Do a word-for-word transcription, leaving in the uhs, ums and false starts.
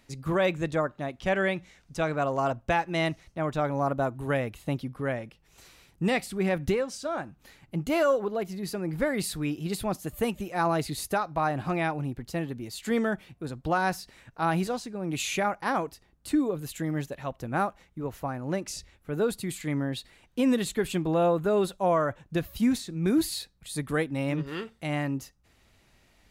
Greg the Dark Knight Kettering. We talk about a lot of Batman. Now we're talking a lot about Greg. Thank you, Greg. Next, we have Dale's son. And Dale would like to do something very sweet. He just wants to thank the allies who stopped by and hung out when he pretended to be a streamer. It was a blast. Uh, he's also going to shout out two of the streamers that helped him out. You will find links for those two streamers in the description below. Those are Diffuse Moose, which is a great name, mm-hmm. and